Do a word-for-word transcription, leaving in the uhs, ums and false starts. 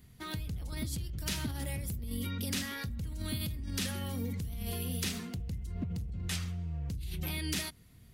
When she caught her sneaking out the window, babe. And